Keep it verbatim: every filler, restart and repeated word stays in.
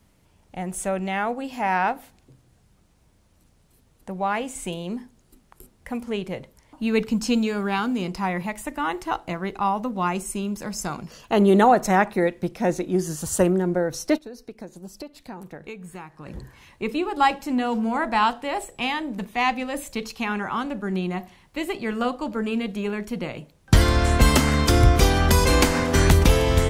And so now we have the Y seam completed. You would continue around the entire hexagon till every, all the Y seams are sewn. And you know it's accurate because it uses the same number of stitches because of the stitch counter. Exactly. If you would like to know more about this and the fabulous stitch counter on the Bernina, visit your local Bernina dealer today.